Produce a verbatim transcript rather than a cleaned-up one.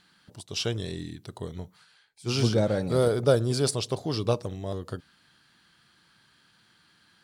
опустошение и такое, ну... Выгорание. Да, да, неизвестно, что хуже, да, там, как...